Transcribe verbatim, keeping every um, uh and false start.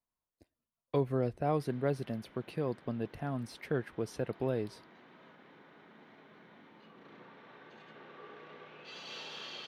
Over a thousand residents were killed when the town's church was set ablaze.